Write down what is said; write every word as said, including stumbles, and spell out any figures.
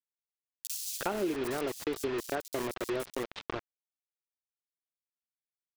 Cal eliminar l'excés d'humitat del material seleccionat.